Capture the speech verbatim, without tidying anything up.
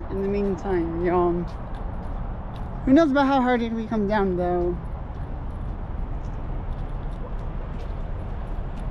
in the meantime, y'all. Who knows about how hard it will come down though.